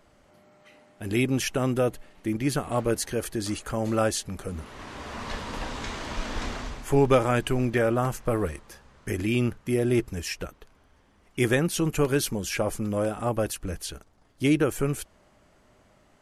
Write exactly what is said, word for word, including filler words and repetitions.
Ein Lebensstandard, den diese Arbeitskräfte sich kaum leisten können. Vorbereitung der Love Parade. Berlin, die Erlebnisstadt. Events und Tourismus schaffen neue Arbeitsplätze. Jeder fünfte